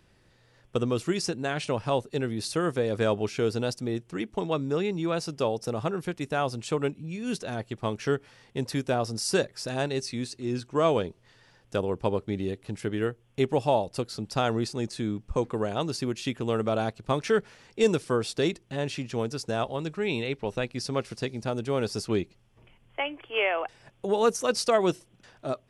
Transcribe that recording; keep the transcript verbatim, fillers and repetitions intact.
But the most recent National Health Interview Survey available shows an estimated three point one million U S adults and one hundred fifty thousand children used acupuncture in two thousand six, and its use is growing. Delaware Public Media contributor April Hall took some time recently to poke around to see what she could learn about acupuncture in the first state, and she joins us now on The Green. April, thank you so much for taking time to join us this week. Thank you. Well, let's let's start with uh,